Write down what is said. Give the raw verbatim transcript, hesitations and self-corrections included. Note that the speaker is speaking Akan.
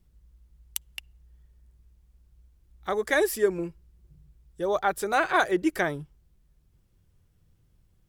Agokansie mu, yɛwɔ atena a edi kan.